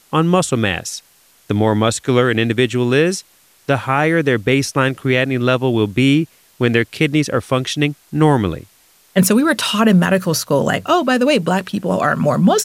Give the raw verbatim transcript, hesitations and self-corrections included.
on muscle mass. The more muscular an individual is, the higher their baseline creatinine level will be when their kidneys are functioning normally. And so we were taught in medical school, like, oh, by the way, Black people are more muscular.